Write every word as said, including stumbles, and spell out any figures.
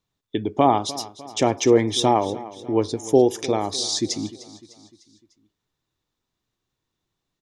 In the past, Chachoengsao was a fourth-class city.